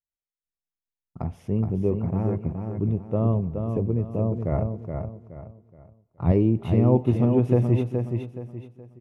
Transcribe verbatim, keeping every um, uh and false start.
Assim, entendeu? Caraca, bonitão, você é bonitão, cara. Aí tinha a opção de você assistir.